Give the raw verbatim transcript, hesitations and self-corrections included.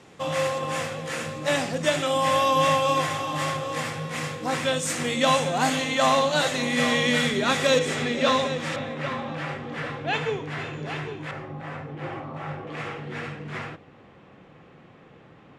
اهدنا اقسمي يا علي يا علي اقسمي يا